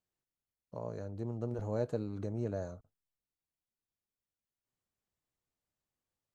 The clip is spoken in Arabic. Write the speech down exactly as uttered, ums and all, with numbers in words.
اه يعني دي من ضمن الهوايات الجميلة يعني.